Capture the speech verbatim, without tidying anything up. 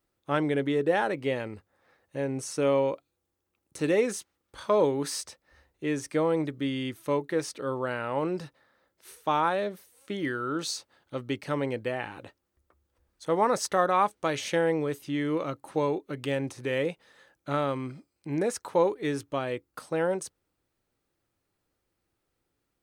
I'm going to be a dad again. And so today's post is going to be focused around five fears of becoming a dad. So I want to start off by sharing with you a quote again today. Um, and this quote is by Clarence